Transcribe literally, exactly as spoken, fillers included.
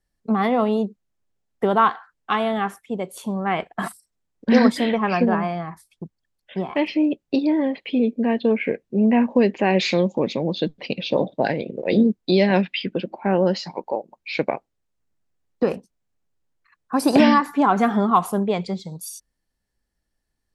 蛮容易得到 I N F P 的青睐的，因为我身边还蛮多 是的，I N F P。耶，但是 E N F P 应该就是应该会在生活中是挺受欢迎的吧，因为 E N F P 不是快乐小狗嘛，是吧？对，而且 E N F P 好像很好分辨，真神奇。